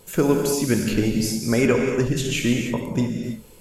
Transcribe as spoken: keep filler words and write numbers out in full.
Philip Sieben case made up the history of the